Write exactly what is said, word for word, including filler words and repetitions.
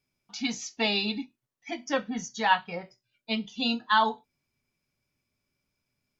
his spade, picked up his jacket, and came out.